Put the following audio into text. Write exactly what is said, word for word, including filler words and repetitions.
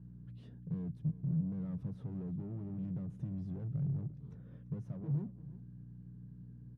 Euh, tu mets l'emphase sur le logo ou l'identité visuelle, par exemple. Je veux savoir. Mm-hmm.